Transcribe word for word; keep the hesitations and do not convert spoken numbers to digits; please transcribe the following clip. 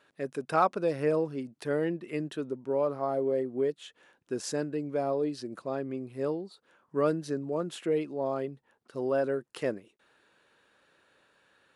At the top of the hill, he turned into the broad highway which, descending valleys and climbing hills, runs in one straight line to Letterkenny.